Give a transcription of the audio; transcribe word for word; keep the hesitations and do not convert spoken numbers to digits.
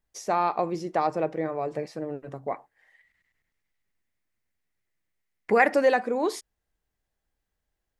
sa, ho visitato la prima volta che sono venuta qua. Puerto de la Cruz?